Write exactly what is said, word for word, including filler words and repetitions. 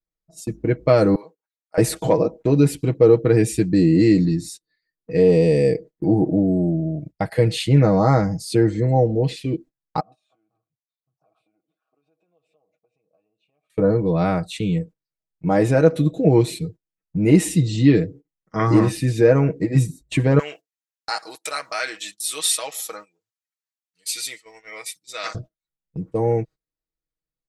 Se preparou, a escola toda se preparou para receber eles. É, o, o- a cantina lá serviu um almoço frango lá, tinha, mas era tudo com osso. Nesse dia, Aham. eles fizeram, eles tiveram a- o trabalho de desossar o frango. Isso assim foi um negócio bizarro. Então,